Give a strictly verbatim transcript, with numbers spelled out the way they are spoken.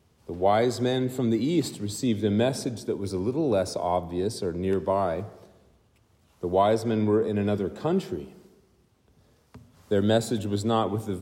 The wise men from the east received a message that was a little less obvious or nearby. The wise men were in another country. Their message was not with the